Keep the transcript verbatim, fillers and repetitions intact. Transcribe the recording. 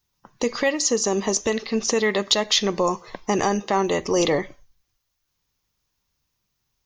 The criticism has been considered objectionable and unfounded later.